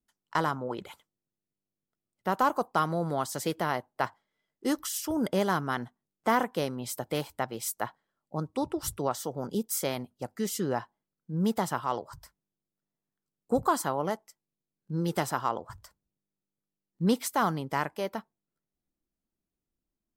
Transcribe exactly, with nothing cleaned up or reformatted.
älä muiden. Tämä tarkoittaa muun muassa sitä, että yksi sun elämän tärkeimmistä tehtävistä on tutustua suhun itseen ja kysyä, mitä sä haluat. Kuka sä olet, mitä sä haluat. Miksi tämä on niin tärkeää?